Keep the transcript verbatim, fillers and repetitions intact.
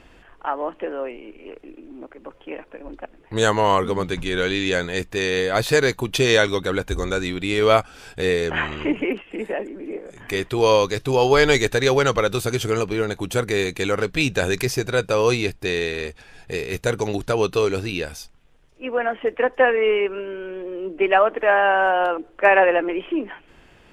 A vos te doy lo que vos quieras preguntarme. Mi amor, cómo te quiero, Lilian. Este, ayer escuché algo que hablaste con Daddy Brieva. Eh, sí, sí, Daddy Brieva. Que estuvo, que estuvo bueno y que estaría bueno para todos aquellos que no lo pudieron escuchar que, que lo repitas. ¿De qué se trata hoy este eh, estar con Gustavo todos los días? Y bueno, se trata de, de la otra cara de la medicina.